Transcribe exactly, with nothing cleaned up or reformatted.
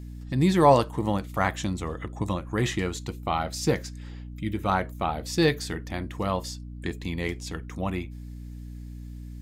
And these are all equivalent fractions or equivalent ratios to five sixths. If you divide five sixths or ten twelfths, fifteen eighths or twenty